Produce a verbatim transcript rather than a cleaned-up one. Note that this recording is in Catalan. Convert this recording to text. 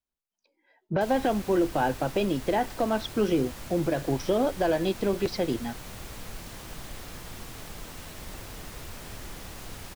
Va desenvolupar el paper nitrat com a explosiu, un precursor de la nitroglicerina.